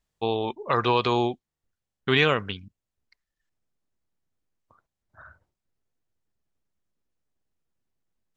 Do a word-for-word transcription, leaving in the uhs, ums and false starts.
我耳朵都有点耳鸣。